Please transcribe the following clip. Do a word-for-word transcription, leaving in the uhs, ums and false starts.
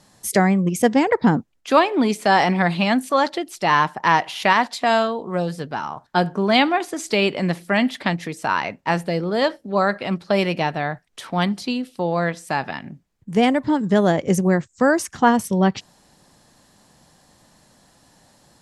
starring Lisa Vanderpump. Join Lisa and her hand-selected staff at Chateau Rosabelle, a glamorous estate in the French countryside, as they live, work, and play together twenty-four seven. Vanderpump Villa is where first-class luxury